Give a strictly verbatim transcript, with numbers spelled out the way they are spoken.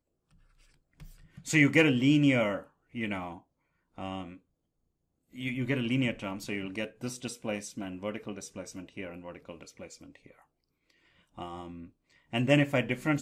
So you get a linear, you know, um, you, you get a linear term. So you'll get this displacement, vertical displacement here, and vertical displacement here. Um, and then if I differentiate